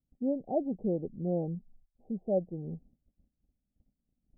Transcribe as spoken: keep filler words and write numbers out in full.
"You're an educated man," she said to me.